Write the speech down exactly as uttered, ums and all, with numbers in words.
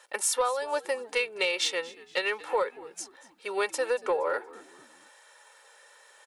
And swelling with indignation and importance, he went to the door,